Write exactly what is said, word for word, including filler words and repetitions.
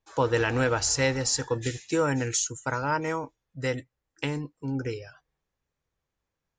El obispo de la nueva sede se convirtió en el sufragáneo del en Hungría.